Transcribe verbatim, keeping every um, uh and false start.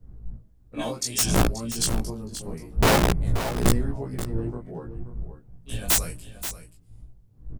And all it takes is one disgruntled employee, and all they report, they report, and it's like, and it's like,